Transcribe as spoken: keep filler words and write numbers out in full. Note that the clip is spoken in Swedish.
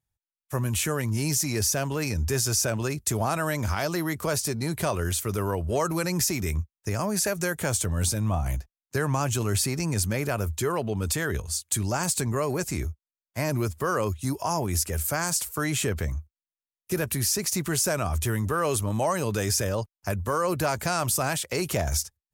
From ensuring easy assembly and disassembly to honoring highly requested new colors for their award-winning seating, they always have their customers in mind. Their modular seating is made out of durable materials to last and grow with you. And with Burrow, you always get fast, free shipping. Get up to sixty percent off during Burrow's Memorial Day sale at burrow.com slash ACAST.